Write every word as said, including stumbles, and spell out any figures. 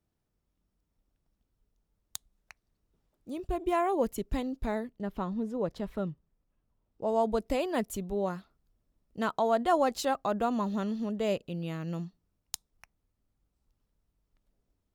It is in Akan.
Nyimpa biara wɔte pɛn par na fahodzi wɔ kyɛfa mu. Wɔwɔ botae na tibowa. Na ɔwɔ dɛ wɔkyerɛ ɔdɔ ma hɔn ho dɛ enuanom.